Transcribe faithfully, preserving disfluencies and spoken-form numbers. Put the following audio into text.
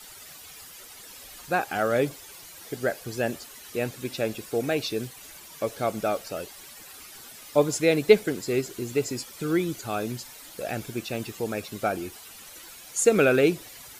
That arrow could represent the enthalpy change of formation of carbon dioxide. Obviously the only difference is, is this is three times the enthalpy change of formation value. Similarly,